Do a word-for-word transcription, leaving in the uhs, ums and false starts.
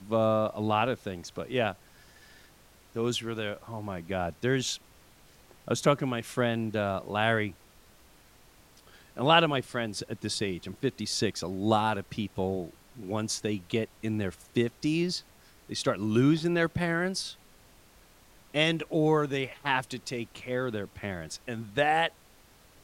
uh, a lot of things. But yeah, those were the, oh my God. There's, I was talking to my friend uh, Larry, and a lot of my friends at this age, I'm fifty-six, a lot of people, once they get in their fifties, they start losing their parents, and or they have to take care of their parents. And that